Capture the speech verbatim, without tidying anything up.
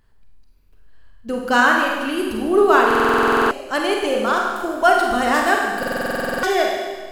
દુકાન એટલી ધૂળવાળી અને તેમાં ખૂબ જ ભયાનક ગંધ છે.